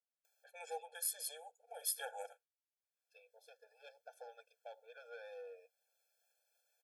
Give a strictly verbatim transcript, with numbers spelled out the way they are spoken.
num jogo decisivo como esse de agora. Sim, com certeza. E a gente tá falando aqui de Palmeiras, é...